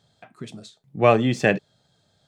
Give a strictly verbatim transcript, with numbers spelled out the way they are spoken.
at Christmas. Well, you said